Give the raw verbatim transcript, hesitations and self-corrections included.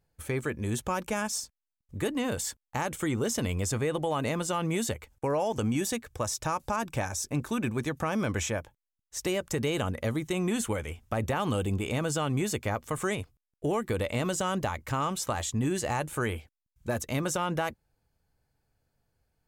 Favorite news podcasts? Good news. Ad-free listening is available on Amazon Music for all the music plus top podcasts included with your Prime membership. Stay up to date on everything newsworthy by downloading the Amazon Music app for free or go to amazon.com slash news ad free. That's Amazon dot com.